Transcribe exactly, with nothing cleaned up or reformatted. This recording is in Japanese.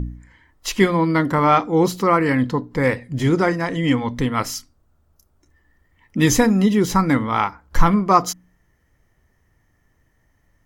地球の温暖化はオーストラリアにとって重大な意味を持っています。にせんにじゅうさんねんは干ばつ、